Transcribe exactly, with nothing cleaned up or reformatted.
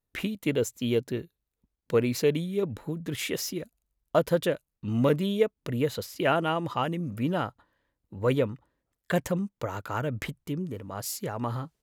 भीतिरस्ति यत् परिसरीयभूदृश्यस्य अथ च मदीयप्रियसस्यानां हानिं विना वयं कथं प्राकारभित्तिं निर्मास्यामः?